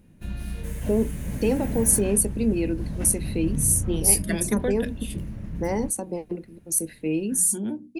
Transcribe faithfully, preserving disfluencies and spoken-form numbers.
com, tendo a consciência primeiro do que você fez, isso, né? Que é muito sabendo importante. Que, né? Sabendo o que você fez, uhum. E